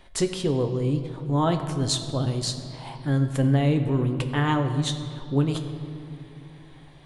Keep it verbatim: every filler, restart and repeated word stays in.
particularly liked this place and the neighboring alleys when he